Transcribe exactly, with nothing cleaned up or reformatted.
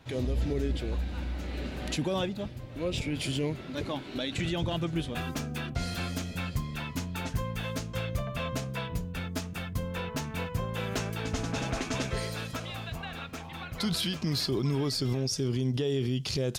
Un œuf mollet, tu vois. Tu fais quoi dans la vie, toi? Moi, je suis étudiant. D'accord, bah étudie encore un peu plus, ouais. Tout de suite, nous, nous recevons Séverine Gaëri, créatrice